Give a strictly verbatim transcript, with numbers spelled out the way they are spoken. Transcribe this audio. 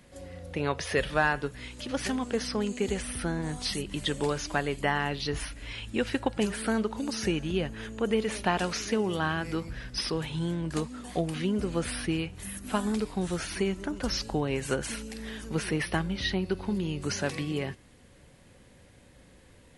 Tenho observado que você é uma pessoa interessante e de boas qualidades, e eu fico pensando como seria poder estar ao seu lado, sorrindo, ouvindo você, falando com você tantas coisas. Você está mexendo comigo, sabia?